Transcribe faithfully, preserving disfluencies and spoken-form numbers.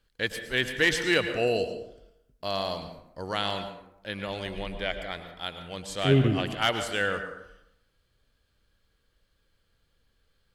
It's it's basically a bowl um, around and only one deck on, on one side. But like I was there